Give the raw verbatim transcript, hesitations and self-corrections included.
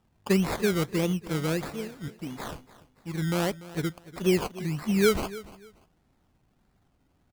Consta de planta baixa i pis, format per tres crugies